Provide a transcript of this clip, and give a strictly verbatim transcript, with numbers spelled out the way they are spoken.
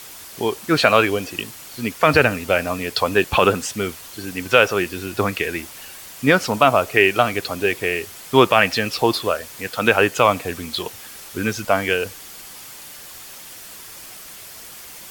我又想到一个问题，就是你放假两个礼拜，然后你的团队跑得很 smooth， 就是你不在的时候，也就是都很给力。你有什么办法可以让一个团队可以，如果把你今天抽出来，你的团队还是照样可以运作？我真的是当一个